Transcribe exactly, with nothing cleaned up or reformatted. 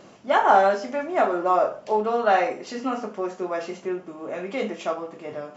ya she back me up a lot although like she's not supposed to but she still do and we get into trouble together